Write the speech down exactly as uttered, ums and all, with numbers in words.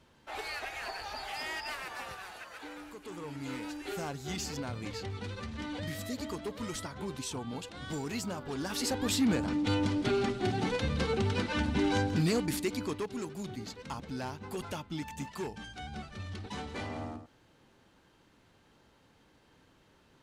Κοτοδρομίες, θα αργήσεις να δεις. Μπιφτέκι κοτόπουλο στα κούντις όμως μπορείς να απολαύσεις από σήμερα. Νέο μπιφτέκι κοτόπουλο κούντις, απλά κοταπληκτικό.